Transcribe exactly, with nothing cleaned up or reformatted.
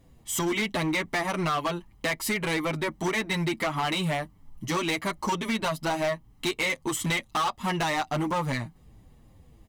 ਸੂਲੀ ਟੰਗੇ ਪਹਿਰ novel taxi driver ਦੇ ਪੂਰੇ ਦਿਨ ਦੀ ਕਹਾਣੀ ਹੈ, ਜੋ ਲੇਖਕ ਖੁਦ ਵੀ ਦੱਸਦਾ ਹੈ ਕਿ ਇਹ ਉਸਨੇ ਆਪ ਹੰਢਾਇਆ ਅਨੁਭਵ ਹੈ।